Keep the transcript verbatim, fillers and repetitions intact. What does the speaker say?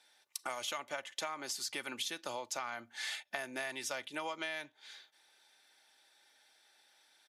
uh, Sean Patrick Thomas was giving him shit the whole time. And then he's like, you know what, man?